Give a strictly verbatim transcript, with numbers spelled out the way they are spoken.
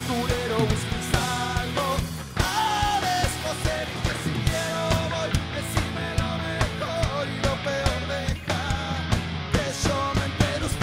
Turero busco y salgo a descoser. Y que si quiero voy, decime lo mejor y lo peor, deja que yo me entero.